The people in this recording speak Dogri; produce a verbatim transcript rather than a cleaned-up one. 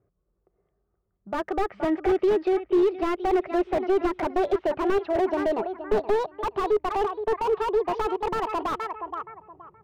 बक-बक संस्कृति जो तीर जाता नखरे सज्जे जा खब्बे इसे थना छोड़े जंदे न ते ए अठादी पकड़ तो तन खादी दशा भीतर बार करदा।